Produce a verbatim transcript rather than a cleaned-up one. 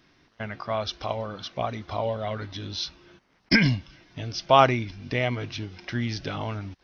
ran across power, spotty power outages and spotty damage of trees down and